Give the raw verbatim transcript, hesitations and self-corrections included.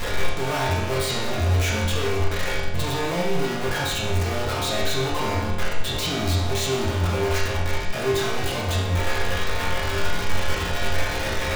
The wagon was so unfortunate too. It is mainly the custom of the Royal Cossacks and the Queen to tease and mislead Marushka every time he came to them.